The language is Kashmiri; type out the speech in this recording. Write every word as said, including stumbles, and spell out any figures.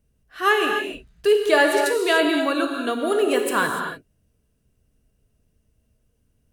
ہاے، تُہۍ کیٛازِ چھِو میٛانہِ مُلک نموٗنہٕ یژھان؟